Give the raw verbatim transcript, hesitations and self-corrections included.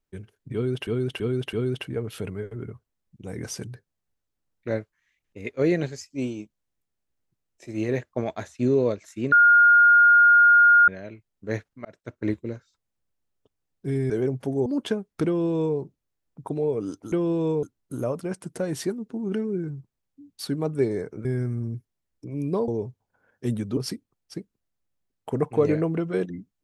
Bien. Yo destruyó, yo destruyó, yo destruyó, yo destruyó, ya me enfermé, pero nada que hacerle. Claro. Eh, oye, no sé si, si eres como asiduo al cine en general, ves hartas películas. Eh, de ver un poco, muchas, pero como lo, la otra vez te estaba diciendo un poco, creo que soy más de, de, mm, no, en YouTube, sí, sí. Conozco varios Ya. nombres de peli,